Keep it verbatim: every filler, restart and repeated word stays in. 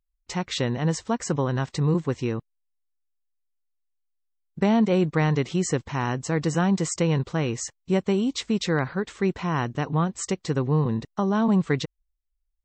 protection and is flexible enough to move with you. Band-Aid brand adhesive pads are designed to stay in place, yet they each feature a hurt-free pad that won't stick to the wound, allowing for